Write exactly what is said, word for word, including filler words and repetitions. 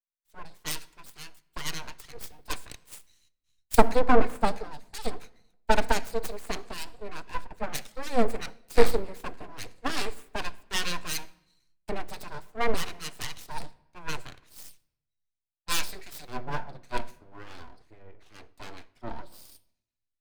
forty-five percent bottle attention difference. So people mistakenly think that if they're teaching something, you know, if you're my clients and I'm teaching you something like this, that it's better than in a digital format, and that's actually the reverse. That's interesting. I want me to come from wild if you're an academic course.